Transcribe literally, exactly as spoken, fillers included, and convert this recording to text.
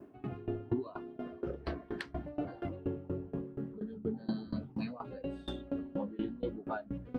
dua. Bener-bener mewah guys. Mobil ini bukan